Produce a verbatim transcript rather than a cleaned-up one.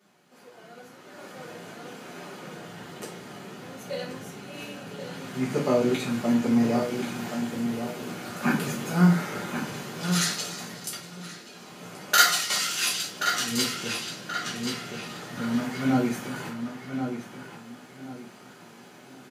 Listo para abrir el champán intermediario. Aquí está. Listo, listo. Una buena vista, una buena vista.